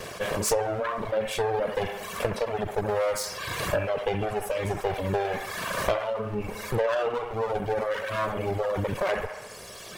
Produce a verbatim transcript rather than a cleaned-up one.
And so we want to make sure that they continue to progress and that they do the things that they can do. Um, they all look really good right now, and we've only been practicing